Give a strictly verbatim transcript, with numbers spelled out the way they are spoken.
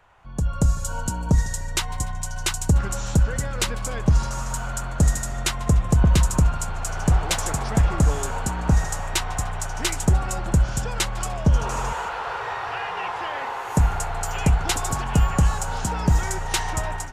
Could string out a defence. That looks a cracking goal. He's wild, shot at goal! And it's in! It was an absolute shot!